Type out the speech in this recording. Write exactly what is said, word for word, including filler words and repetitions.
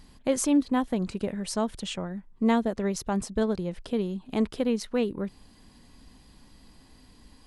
It seemed nothing to get herself to shore, now that the responsibility of Kitty and Kitty's weight were